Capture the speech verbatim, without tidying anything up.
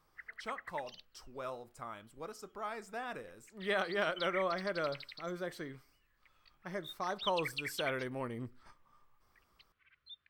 Chuck called twelve times. What a surprise that is. Yeah, yeah. No, no, I had a, I was actually, I had five calls this Saturday morning.